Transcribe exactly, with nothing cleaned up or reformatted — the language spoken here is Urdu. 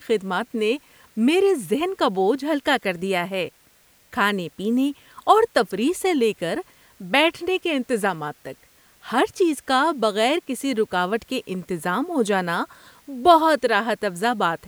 خدمات نے میرے ذہن کا بوجھ ہلکا کر دیا ہے، کھانے پینے اور تفریح سے لے کر بیٹھنے کے انتظامات تک، ہر چیز کا بغیر کسی رکاوٹ کے انتظام ہو جانا بہت راحت افزا بات ہے۔